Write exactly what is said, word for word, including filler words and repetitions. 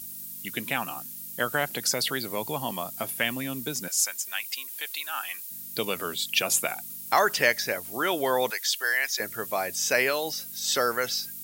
you can count on. Aircraft Accessories of Oklahoma, a family-owned business since nineteen fifty-nine, delivers just that. Our techs have real-world experience and provide sales, service,